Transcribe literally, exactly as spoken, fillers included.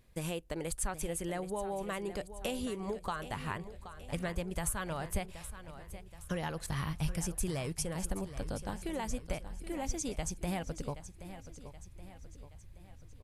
se heittäminen. Sitten sä oot siinä silleen, wow, wow, mä en niin ehin mukaan tähän. Että mä en tiedä mitä sanoa. Että se oli aluksi vähän ehkä sit silleen yksinäistä, mutta tota, kyllä, sitten, kyllä se siitä sitten helpotti koko.